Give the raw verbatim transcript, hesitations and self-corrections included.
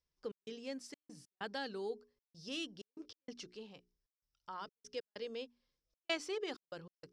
Million سے زیادہ لوگ یہ گیم کھیل چکے ہیں۔ آپ اس کے بارے میں کیسے بے خبر ہو سکتے ہیں؟